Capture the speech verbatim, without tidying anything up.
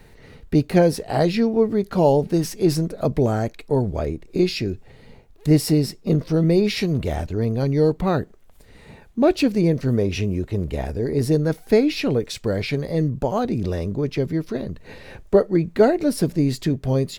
Because, as you will recall, this isn't a black or white issue. This is information gathering on your part. Much of the information you can gather is in the facial expression and body language of your friend. But regardless of these two points,